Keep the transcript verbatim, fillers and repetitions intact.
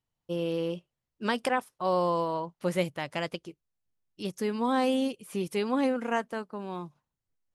eh, Minecraft o pues esta, Karate Kid. Y estuvimos ahí, sí, estuvimos ahí un rato como